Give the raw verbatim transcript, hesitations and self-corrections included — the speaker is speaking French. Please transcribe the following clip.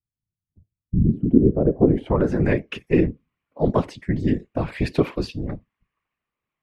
Il est soutenu par les productions Lazenec et, en particulier, par Christophe Rossignon.